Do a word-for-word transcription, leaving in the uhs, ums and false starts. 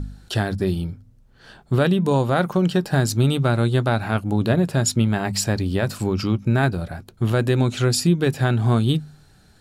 کرده ایم. ولی باور کن که تضمینی برای برحق بودن تصمیم اکثریت وجود ندارد و دموکراسی به تنهایی